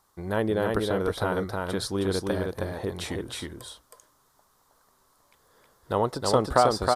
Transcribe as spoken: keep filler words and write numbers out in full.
ninety-nine percent of the time, time just leave just it at leave that, it at that and hit choose. choose. Now once it's now, on process,